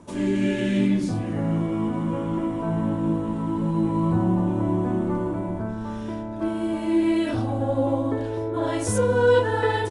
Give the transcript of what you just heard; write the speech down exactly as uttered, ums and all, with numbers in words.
things new. Behold, my servant.